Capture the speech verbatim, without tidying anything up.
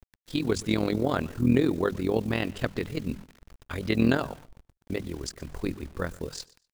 He was the only one who knew where the old man kept it hidden. I didn't know. Mitya was completely breathless.